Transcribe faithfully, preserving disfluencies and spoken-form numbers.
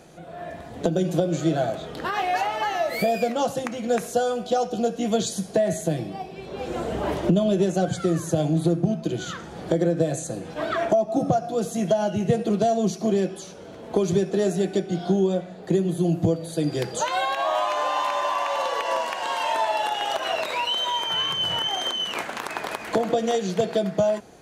Também te vamos virar. É da nossa indignação que alternativas se tecem. Não é desa abstenção, os abutres agradecem. Ocupa a tua cidade e dentro dela os coretos. Com os B três e a Capicua queremos um Porto sem guetos. Companheiros da campanha,